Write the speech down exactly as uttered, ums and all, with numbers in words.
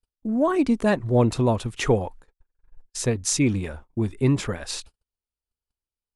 "Why did that want a lot of chalk?" said Celia with interest.